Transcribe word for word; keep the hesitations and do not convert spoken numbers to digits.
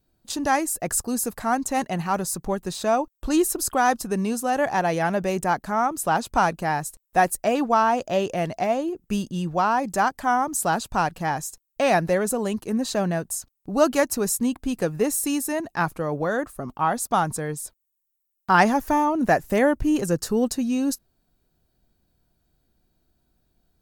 merchandise, exclusive content, and how to support the show, please subscribe to the newsletter at ayanabay.com slash podcast. That's A-Y-A-N-A-B-E-Y dot com slash podcast. And there is a link in the show notes. We'll get to a sneak peek of this season after a word from our sponsors. I have found that therapy is a tool to use